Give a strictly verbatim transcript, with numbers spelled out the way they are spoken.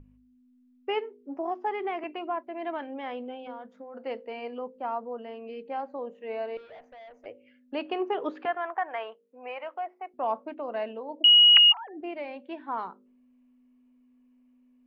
फिर बहुत सारी नेगेटिव बातें मेरे मन में आई, नहीं यार छोड़ देते हैं, लोग क्या बोलेंगे, क्या सोच रहे हैं, अरे ऐसे ऐसे। लेकिन फिर उसके बाद मैंने कहा नहीं, मेरे को इससे प्रॉफिट हो रहा है, लोग भी रहे हैं कि हाँ